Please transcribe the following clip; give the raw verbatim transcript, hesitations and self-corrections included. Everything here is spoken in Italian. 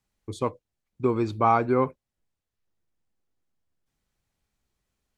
Non so dove sbaglio.